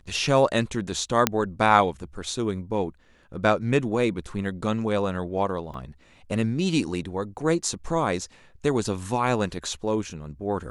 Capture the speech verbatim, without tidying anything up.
The shell entered the starboard bow of the pursuing boat, about midway between her gunwale and her waterline, and immediately, to our great surprise, there was a violent explosion on board her.